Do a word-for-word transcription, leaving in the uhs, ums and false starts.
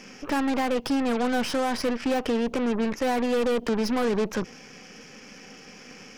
Kamerarekin egun osoa selfieak egiten ibiltzeari ere turismo deritzot.